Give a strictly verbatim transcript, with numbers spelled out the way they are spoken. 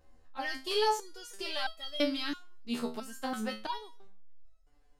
Ahora aquí el asunto es que la academia dijo, pues estás vetado.